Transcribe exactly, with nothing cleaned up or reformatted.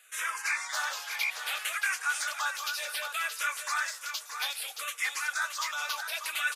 Hakuna kasema tucheze butterfly, watuko kibana tunaruka kama